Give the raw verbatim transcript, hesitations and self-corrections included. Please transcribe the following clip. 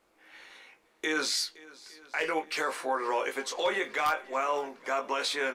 is, I don't care for it at all. If it's all you got, well, God bless you.